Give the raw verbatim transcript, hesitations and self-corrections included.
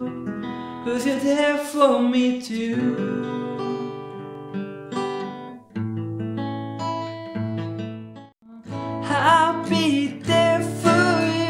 'cause you're there for me too. I'll be there for you.